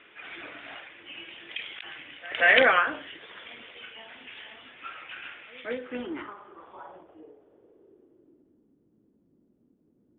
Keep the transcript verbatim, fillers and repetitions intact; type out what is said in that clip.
Sarah? Where are you cleaning now?